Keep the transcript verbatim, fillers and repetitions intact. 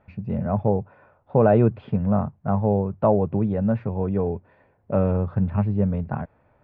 时间，然后后来又停了，然后到我读研的时候又呃很长时间没打。